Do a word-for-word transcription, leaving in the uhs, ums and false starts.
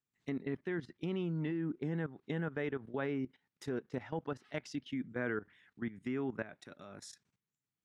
And if there's any new innov innovative way to, to help us execute better, reveal that to us.